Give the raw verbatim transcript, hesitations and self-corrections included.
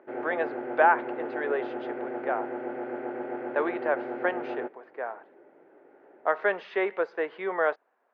bring us back into relationship with God, that we get to have friendship with God. Our friends shape us, they humor us.